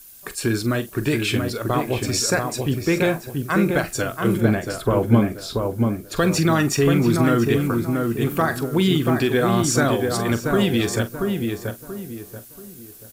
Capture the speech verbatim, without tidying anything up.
Marketers make predictions about what is set to be bigger and better over the next twelve months. twenty nineteen was no different. In fact, we even did it ourselves in a previous episode.